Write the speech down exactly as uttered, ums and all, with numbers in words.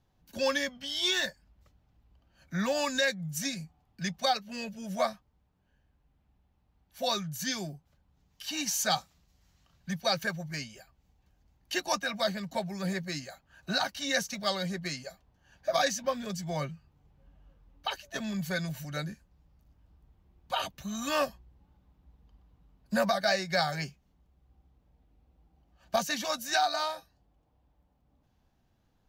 connaît bien l'on nèg dit li pral pour un pouvoir faut le dire qui ça li pral faire pour pays qui côté le pral faire quoi pour le pays là qui est-ce qui pral le pays et pas ici pas me petit bol pas quitter moun faire nous fou attendez pas prend nan bagay égaré parce que jodi a là